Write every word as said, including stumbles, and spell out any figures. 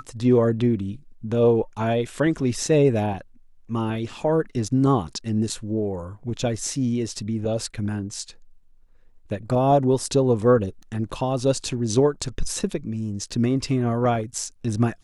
to do our duty, though I frankly say that my heart is not in this war, which I see is to be thus commenced, that God will still avert it and cause us to resort to pacific means to maintain our rights, is my